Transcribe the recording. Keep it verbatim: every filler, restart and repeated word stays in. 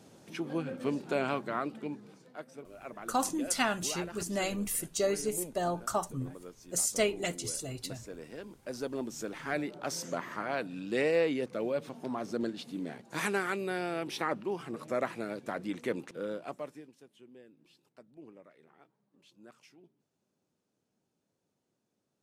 Cotton Township was named for Joseph Bell Cotton, a state legislator. الزمن الحالي أصبح لا يتوافق مع الزمن الاجتماعي. احنا عنا مش نعدلوه، احنا اقترحنا تعديل كامل. أبارتير من ست سمان مش نقدموه للرأي العام، مش نناقشوه.